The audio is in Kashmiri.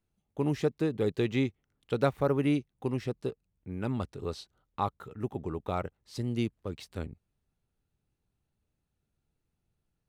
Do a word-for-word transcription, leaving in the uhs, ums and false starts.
کنۄہ شیتھ تہٕ دۄتأجی ژۄداہ فروری کنۄہ شیتھ تہٕ نمنَمتھ ٲس اکھ لُکہٕ گلوکار سندھی پٲکستٲنۍ۔